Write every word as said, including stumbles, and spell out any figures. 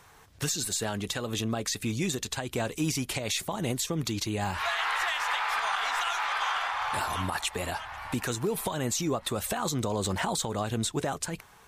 This is the sound your television makes if you use it to take out easy cash finance from D T R. Fantastic try, he's over. Oh, much better. Because we'll finance you up to one thousand dollars on household items without taking...